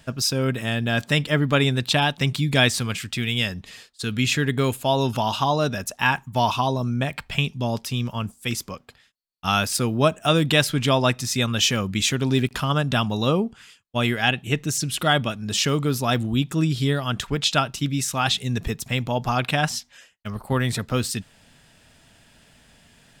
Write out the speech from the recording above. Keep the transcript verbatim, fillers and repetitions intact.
episode. And uh, thank everybody in the chat. Thank you guys so much for tuning in. So be sure to go follow Valhalla. That's at Valhalla Mech Paintball Team on Facebook. Uh, so what other guests would y'all like to see on the show? Be sure to leave a comment down below. While you're at it, hit the subscribe button. The show goes live weekly here on twitch.tv slash in the pits paintball podcast, and recordings are posted